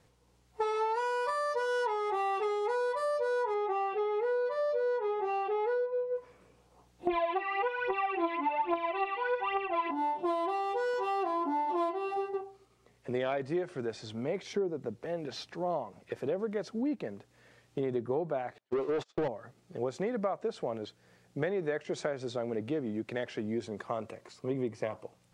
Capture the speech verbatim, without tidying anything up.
And the idea for this is make sure that the bend is strong. If it ever gets weakened, you need to go back, do it a little slower. And what's neat about this one is many of the exercises I'm going to give you, you can actually use in context. Let me give you an example.